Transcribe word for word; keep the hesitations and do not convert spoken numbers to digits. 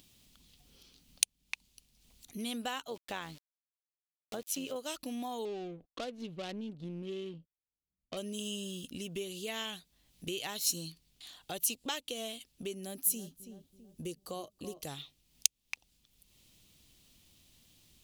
Nimba okang oti oka kumo Côte d'Ivoire ni Guinée oni Liberia be Asien oti kpake be nanti be ko lika